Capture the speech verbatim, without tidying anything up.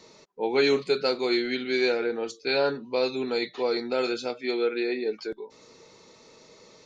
Hogei urtetako ibilbidearen ostean, badu nahikoa indar desafio berriei heltzeko.